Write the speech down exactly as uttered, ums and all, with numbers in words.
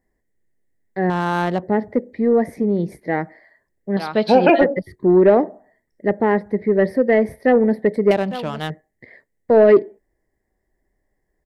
Eh, la parte più a sinistra, una specie di verde scuro, la parte più verso destra, una specie di arancione. Poi